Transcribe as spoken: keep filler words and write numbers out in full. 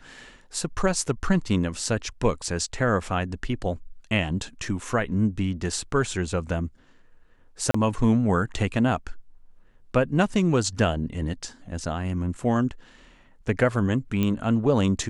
suppress the printing of such books as terrified the people, and to frighten the dispersers of them, some of whom were taken up. But nothing was done in it, as I am informed, the government being unwilling to